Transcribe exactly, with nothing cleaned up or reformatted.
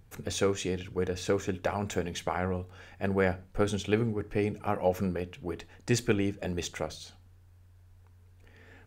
associated with a social downturning spiral, and where persons living with pain are often met with disbelief and mistrust.